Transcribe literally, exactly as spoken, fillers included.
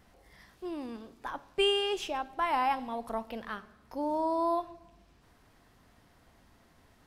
Hmm, tapi siapa ya yang mau kerokin aku?